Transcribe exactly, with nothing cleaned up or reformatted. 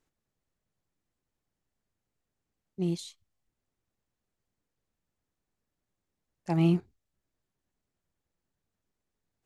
ماشي. تمام.